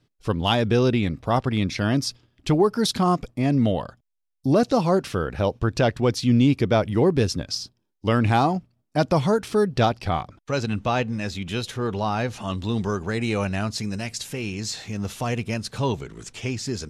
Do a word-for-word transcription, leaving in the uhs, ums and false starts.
from liability and property insurance to workers' comp and more. Let The Hartford help protect what's unique about your business. Learn how at the hartford dot com. President Biden, as you just heard live on Bloomberg Radio, announcing the next phase in the fight against COVID, with cases and